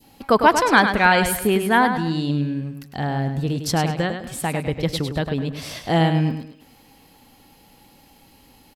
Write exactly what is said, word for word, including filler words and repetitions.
Ecco, qua c'è un'altra estesa di, uh, di Richard, ti sarebbe piaciuta, quindi... Um,